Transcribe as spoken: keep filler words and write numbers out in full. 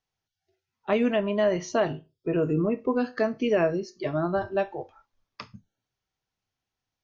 Hay una mina de sal, pero de muy pocas cantidades, llamada La Copa.